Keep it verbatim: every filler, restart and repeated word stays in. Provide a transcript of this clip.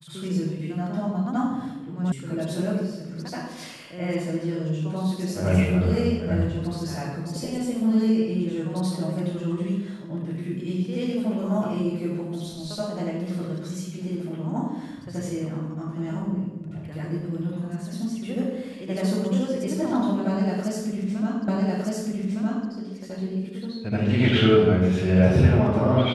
construisent depuis vingt ans maintenant. Moi, je suis collapsologue, c'est comme ça. Euh, ça veut dire, je pense que ça va s'effondrer, euh, je pense que ça a commencé à s'effondrer, et je pense qu'en fait, aujourd'hui, on ne peut plus éviter l'effondrement, et que pour qu'on s'en sorte à l'avenir, il faudrait précipiter l'effondrement. Ça, c'est un, un premier rang, on peut garder pour une autre conversation, si tu veux. Et la seconde chose, est-ce que tu as entendu parler de la fresque du climat? Parler de la fresque du climat, ça te dit quelque chose? Ça me dit quelque chose, mais c'est assez lointain.